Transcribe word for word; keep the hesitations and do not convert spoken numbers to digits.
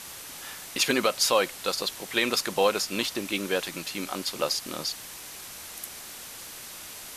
Ich bin überzeugt, dass das Problem des Gebäudes nicht dem gegenwärtigen Team anzulasten ist.